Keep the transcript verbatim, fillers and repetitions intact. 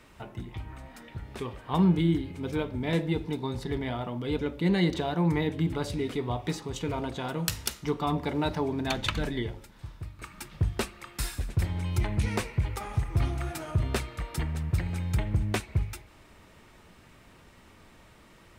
आती है। तो हम भी मतलब मैं भी अपने घोंसले में आ रहा हूँ भाई, मतलब कहना ये चाह रहा हूँ मैं भी बस लेके वापस हॉस्टल आना चाह रहा हूँ। जो काम करना था वो मैंने आज कर लिया।